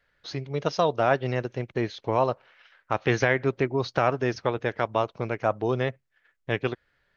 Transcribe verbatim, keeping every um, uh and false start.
Sinto muita saudade, né, do tempo da escola. Apesar de eu ter gostado da escola ter acabado quando acabou, né? É aquilo